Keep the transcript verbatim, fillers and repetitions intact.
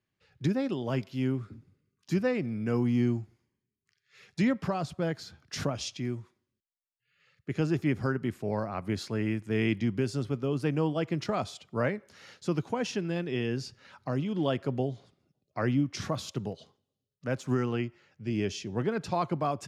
Do they like you? Do they know you? Do your prospects trust you? Because if you've heard it before, obviously, they do business with those they know, like, and trust, right? So the question then is, are you likable? Are you trustable? That's really the issue. We're going to talk about